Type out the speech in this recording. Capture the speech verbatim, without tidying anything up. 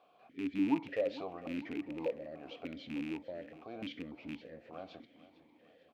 If you want to try silver nitrate development on your specimen, you'll find complete instructions and forensic